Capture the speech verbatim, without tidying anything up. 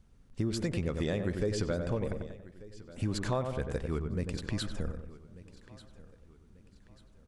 He was thinking of the angry face of Antonia. He was confident that he would make his peace with her.